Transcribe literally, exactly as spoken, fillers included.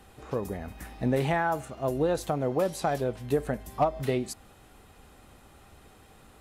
program. And they have a list on their website of different updates.